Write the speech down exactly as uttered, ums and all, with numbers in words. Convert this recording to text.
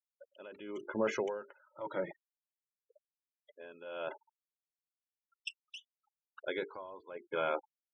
and I do commercial work. Okay. And uh, I get calls like uh,